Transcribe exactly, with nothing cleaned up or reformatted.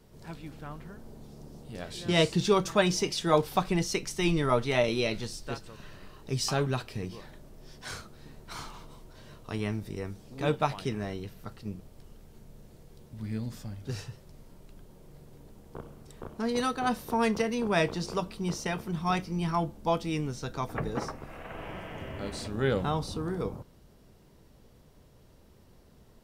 Have you found her? Yeah, she's... Yeah, because you're a twenty-six-year-old fucking a sixteen-year-old. Yeah, yeah, just... just... Okay. He's so lucky. I envy him. Go we'll back in there, you fucking... We'll find her. No, you're not going to find anywhere. Just locking yourself and hiding your whole body in the sarcophagus. How surreal. How surreal.